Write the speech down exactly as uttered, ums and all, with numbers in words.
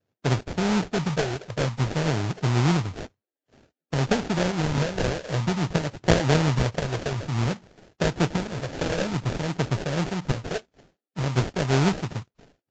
that explains the debate about design in the universe. And I think today you'll remember I didn't talk part one of our conversation yet. That's the point of the plan, the potential for science and comfort, and the discovery institute.